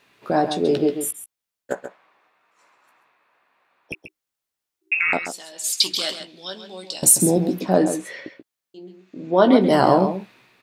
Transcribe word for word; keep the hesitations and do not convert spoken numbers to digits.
graduated process to get one more decimal because one milliliter